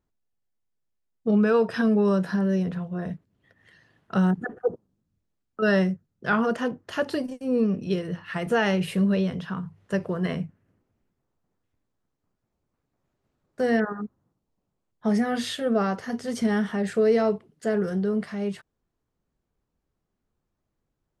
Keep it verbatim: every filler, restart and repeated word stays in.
我没有看过他的演唱会。呃，对，然后他他最近也还在巡回演唱，在国内。对啊，好像是吧？他之前还说要在伦敦开一场。